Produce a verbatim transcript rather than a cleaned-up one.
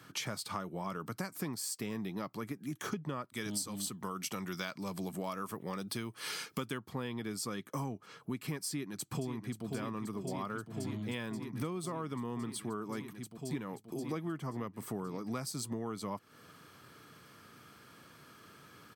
chest-high water, but that thing's standing up. Like, it, it could not get itself mm-hmm. submerged under that level of water if it wanted to, but they're playing it as like, oh, we can't see it, and it's pulling it, people it's pulling, down under the water. Pulling, and pulling, those pulling, are the moments where, like, you know, like we were talking about before, like, less is more is off.